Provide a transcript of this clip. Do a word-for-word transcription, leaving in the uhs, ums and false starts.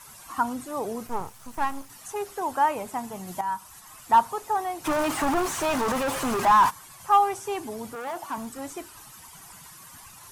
광주 오 도, 부산 칠 도가 예상됩니다. 낮부터는 기온이 조금씩 오르겠습니다. 서울 십오 도, 광주 십 도,